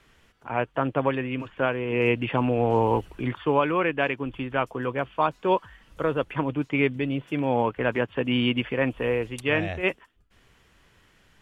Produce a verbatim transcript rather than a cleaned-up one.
ha tanta voglia di dimostrare, diciamo, il suo valore e dare continuità a quello che ha fatto, però sappiamo tutti che benissimo che la piazza di, di Firenze è esigente. Eh.